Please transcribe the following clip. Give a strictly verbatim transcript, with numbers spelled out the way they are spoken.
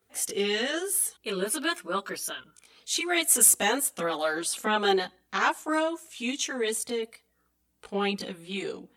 Next is Elizabeth Wilkerson. She writes suspense thrillers from an Afro-futuristic point of view.